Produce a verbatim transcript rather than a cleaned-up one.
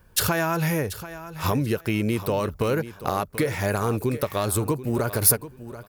خیال ہے ہم یقینی طور پر آپ کے حیران کن تقاضوں کو پورا کر سکتے ہیں۔